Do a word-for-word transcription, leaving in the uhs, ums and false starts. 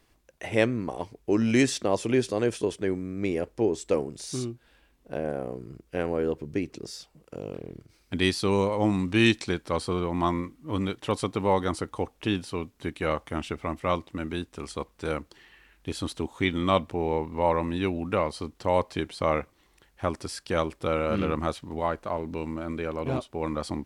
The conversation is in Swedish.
hemma och lyssnar, så lyssnar ni förstås nog mer på Stones mm. eh, än vad jag gör på Beatles. Eh. Men det är så ombytligt, alltså om man, under, trots att det var ganska kort tid, så tycker jag kanske framförallt med Beatles att eh, det är så stor skillnad på vad de gjorde. Alltså ta typ så här Helter Skelter mm. eller de här White Album, en del av ja. de spåren där som